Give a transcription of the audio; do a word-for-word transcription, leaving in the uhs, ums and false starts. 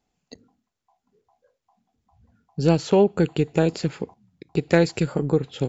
засолка китайцев китайских огурцов